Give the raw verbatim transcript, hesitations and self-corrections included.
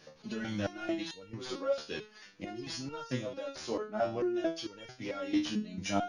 during the nineties when he was arrested, and he's nothing of that sort. And I learned that through an F B I agent named John